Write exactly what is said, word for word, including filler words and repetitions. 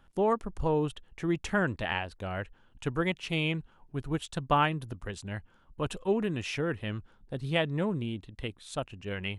Thor proposed to return to Asgard to bring a chain with which to bind the prisoner, but Odin assured him that he had no need to take such a journey.